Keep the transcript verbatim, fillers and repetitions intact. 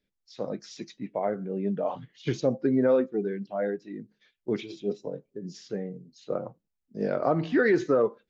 so like sixty-five million dollars or something, you know, like for their entire team, which is just like insane. So yeah, I'm curious though.